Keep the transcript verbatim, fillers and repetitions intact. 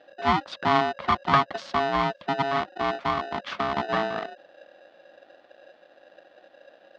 That's been cut like the sunlight through the night wave out the true memory.